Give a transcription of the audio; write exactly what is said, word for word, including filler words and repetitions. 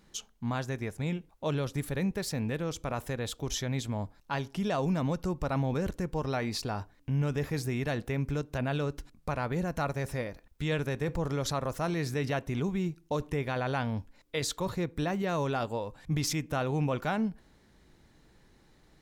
más de diez mil, o los diferentes senderos para hacer excursionismo. Alquila una moto para moverte por la isla. No dejes de ir al templo Tanalot para ver atardecer. Piérdete por los arrozales de Yatilubi o Tegalalán. Escoge playa o lago. Visita algún volcán